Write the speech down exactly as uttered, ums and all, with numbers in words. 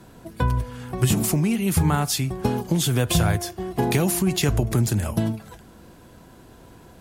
Bezoek voor meer informatie onze website calvarychapel punt n l.